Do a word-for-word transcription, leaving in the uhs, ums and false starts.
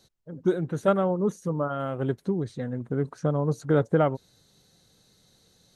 انت انت سنة ونص ما غلبتوش، يعني انت ليك سنة ونص كده بتلعب.